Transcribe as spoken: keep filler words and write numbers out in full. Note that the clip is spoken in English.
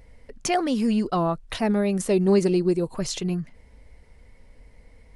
Tell me who you are, clamouring so noisily with your questioning.